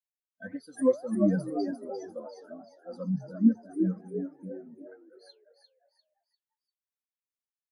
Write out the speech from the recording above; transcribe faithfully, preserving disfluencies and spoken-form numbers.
Aquestes dues teories de l'orientació de les cels es demostraria posteriorment que eren diferents.